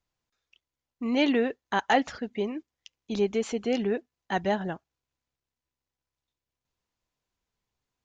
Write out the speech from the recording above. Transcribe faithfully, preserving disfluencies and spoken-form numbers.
Né le à Alt-Ruppin, il est décédé le à Berlin.